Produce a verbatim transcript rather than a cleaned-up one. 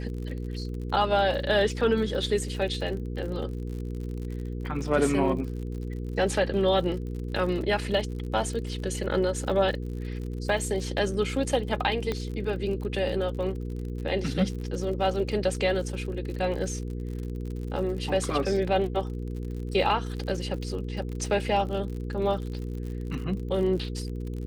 Aber äh, ich komme nämlich aus Schleswig-Holstein. Also ganz weit bisschen, im Norden. Ganz weit im Norden. Ähm, ja, vielleicht war es wirklich ein bisschen anders, aber ich weiß nicht. Also so Schulzeit, ich habe eigentlich überwiegend gute Erinnerungen. Ich war eigentlich mhm. recht, also war so ein Kind, das gerne zur Schule gegangen ist. Ähm, ich oh, weiß krass. nicht, bei mir waren noch G acht, also ich habe so, ich habe zwölf Jahre gemacht. Mhm. Und